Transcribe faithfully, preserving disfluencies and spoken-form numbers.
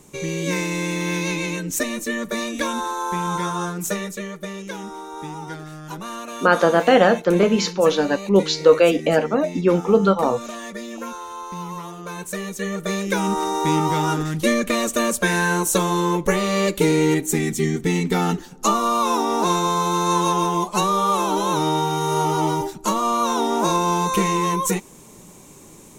Matadepera també disposa de clubs d'hoquei herba i un club de golf.